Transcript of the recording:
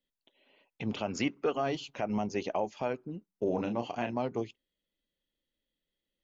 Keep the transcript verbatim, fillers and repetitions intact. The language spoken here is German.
Im Transitbereich kann man sich aufhalten, ohne noch einmal durch